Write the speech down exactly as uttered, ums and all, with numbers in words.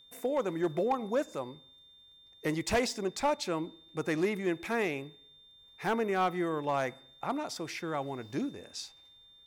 for them. You're born with them, and you taste them and touch them, but they leave you in pain. How many of you are like, I'm not so sure I want to do this?